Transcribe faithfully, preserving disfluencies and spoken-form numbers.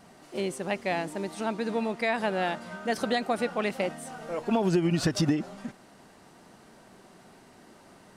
Et c'est vrai que ça met toujours un peu de baume au cœur d'être bien coiffé pour les fêtes. Alors comment vous est venue cette idée ?